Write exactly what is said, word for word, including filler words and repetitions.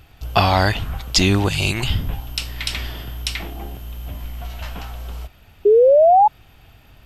are doing